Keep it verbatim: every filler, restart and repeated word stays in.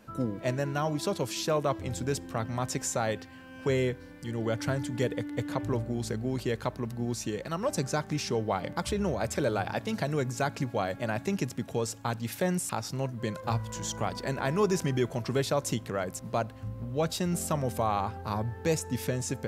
cool. And then now we sort of shelled up into this pragmatic side where, you know, we're trying to get a, a couple of goals, a goal here, a couple of goals here. And I'm not exactly sure why. Actually, no, I tell a lie. I think I know exactly why. And I think it's because our defense has not been up to scratch. And I know this may be a controversial take, right? But watching some of our, our best defensive